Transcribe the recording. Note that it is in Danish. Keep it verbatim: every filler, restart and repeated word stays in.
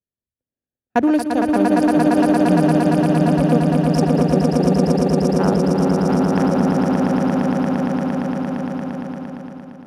Har du lyst til at prøve det?